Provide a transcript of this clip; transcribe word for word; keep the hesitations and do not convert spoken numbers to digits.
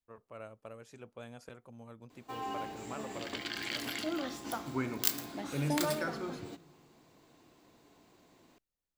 para, para ver si le pueden hacer como algún tipo de para calmarlo, para tranquilizarlo. Bueno, en estos casos